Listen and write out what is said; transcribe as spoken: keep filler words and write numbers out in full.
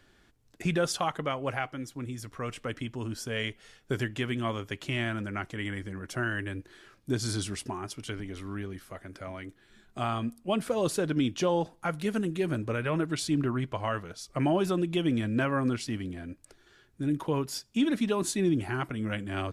He does talk about what happens when he's approached by people who say that they're giving all that they can and they're not getting anything in return. And this is his response, which I think is really fucking telling. Um, one fellow said to me, Joel, I've given and given, but I don't ever seem to reap a harvest. I'm always on the giving end, never on the receiving end. Then in quotes, even if you don't see anything happening right now,